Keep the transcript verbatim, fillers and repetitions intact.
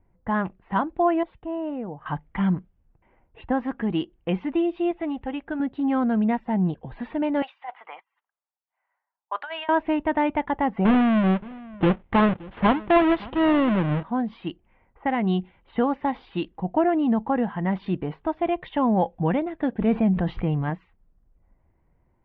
刊三方よし経営を発刊。人づくり エスディージーズ に取り組む企業の皆さんにおすすめの一冊です。お問い合わせいただいた方全員に月刊三方よし経営の日本史、さらに小冊子心に残る話ベストセレクションを漏れなくプレゼントしています。